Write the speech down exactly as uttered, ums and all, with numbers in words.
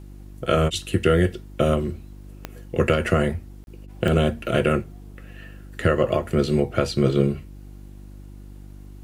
uh, just keep doing it, um, or die trying. And I, I don't care about optimism or pessimism.